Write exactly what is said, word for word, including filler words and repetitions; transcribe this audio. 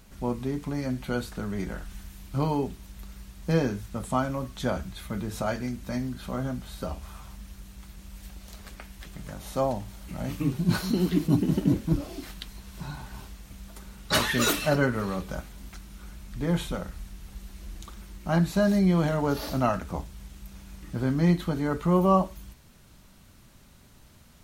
will deeply interest the reader, who is the final judge for deciding things for himself. I guess so, right? The editor wrote that. Dear Sir, I am sending you here with an article. If it meets with your approval,